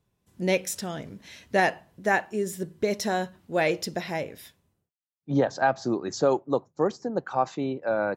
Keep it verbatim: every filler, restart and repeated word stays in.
next time, that that is the better way to behave. Yes, absolutely. So look, first in the coffee uh,